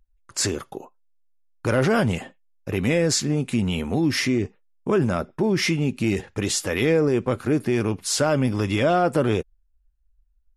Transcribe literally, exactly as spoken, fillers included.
к цирку. Горожане, ремесленники, неимущие, вольноотпущенники, престарелые, покрытые рубцами гладиаторы